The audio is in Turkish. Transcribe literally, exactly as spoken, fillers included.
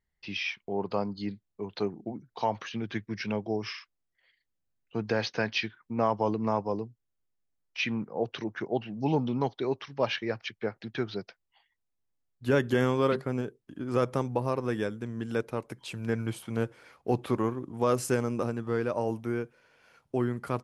İş oradan gir. Orta, o kampüsün öteki ucuna koş. Sonra dersten çık. Ne yapalım ne yapalım. Şimdi otur, otur, otur bulunduğun noktaya otur, başka yapacak bir aktivite yok zaten. Ya genel Bir, olarak hani zaten bahar da geldi. Millet artık çimlerin üstüne oturur. Varsa yanında hani böyle aldığı oyun